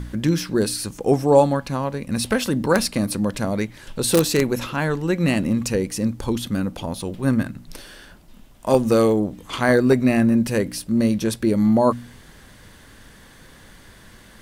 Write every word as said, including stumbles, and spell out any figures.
reduce risks of overall mortality, and especially breast cancer mortality associated with higher lignan intakes in postmenopausal women. Although higher lignan intakes may just be a marker